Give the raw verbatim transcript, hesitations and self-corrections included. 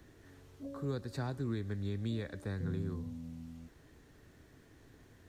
ခုတော့တခြားသူတွေမမြင်မိရဲ့အတန်ကလေးကို